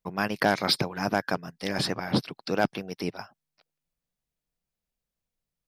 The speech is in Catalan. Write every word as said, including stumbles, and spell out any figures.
romànica restaurada que manté la seva estructura primitiva.